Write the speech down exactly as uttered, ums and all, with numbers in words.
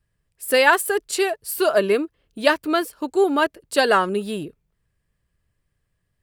سیاست چھےٚ سُہ علم یَتھ منٛز حکوٗمت چلاونہٕ یِیہِ۔